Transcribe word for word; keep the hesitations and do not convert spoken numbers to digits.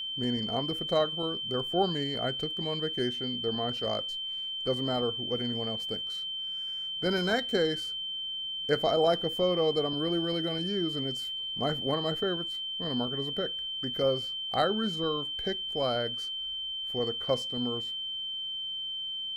meaning I'm the photographer. They're for me. I took them on vacation. They're my shots. Doesn't matter what anyone else thinks. Then in that case, if I like a photo that I'm really, really going to use and it's my one of my favorites, I'm going to mark it as a pick, because I reserve pick flags for the customers